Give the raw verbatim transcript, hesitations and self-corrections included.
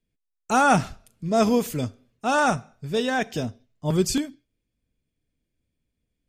Ah! Maroufle! Ah! Veillac! En veux-tu?